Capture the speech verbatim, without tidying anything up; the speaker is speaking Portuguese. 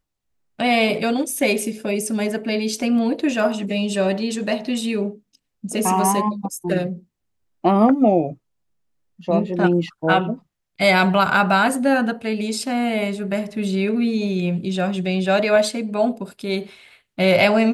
É, eu não sei se foi isso, mas a playlist tem muito Jorge Benjor e Gilberto Gil. Não sei se você Ah, gosta. amo Jorge Então, a, Benjor. é, a, bla- a base da, da playlist é Gilberto Gil e, e Jorge Benjor, e eu achei bom, porque é, é um